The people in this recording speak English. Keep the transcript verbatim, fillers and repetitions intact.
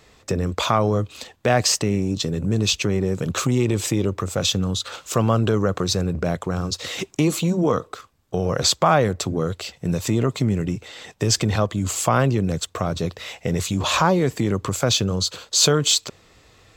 and empower backstage and administrative and creative theater professionals from underrepresented backgrounds. If you work or aspire to work in the theater community, this can help you find your next project. And if you hire theater professionals, search